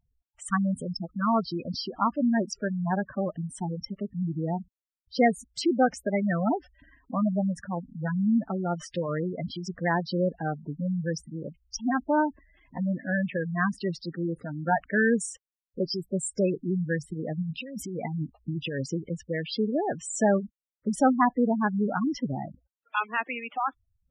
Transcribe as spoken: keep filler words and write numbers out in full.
science and technology, and she often writes for medical and scientific media. She has two books that I know of. One of them is called Writing a Love Story, and she's a graduate of the University of Tampa, and then earned her master's degree from Rutgers, which is the State University of New Jersey, and New Jersey is where she lives. So I'm so happy to have you on today. I'm happy to be talking.